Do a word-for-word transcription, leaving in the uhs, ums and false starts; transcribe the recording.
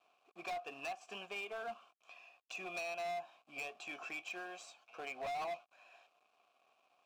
We got the Nest Invader. Two mana, you get two creatures, pretty well.